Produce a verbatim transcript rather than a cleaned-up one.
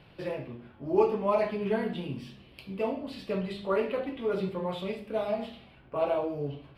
Por exemplo, o outro mora aqui nos Jardins. Então, o sistema Discord ele captura as informações e traz para o